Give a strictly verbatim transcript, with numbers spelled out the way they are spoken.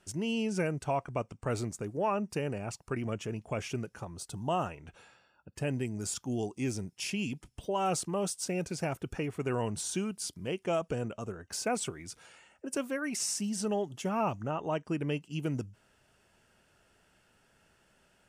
knees and talk about the presents they want and ask pretty much any question that comes to mind. Attending the school isn't cheap, plus most Santas have to pay for their own suits, makeup, and other accessories. And it's a very seasonal job, not likely to make even the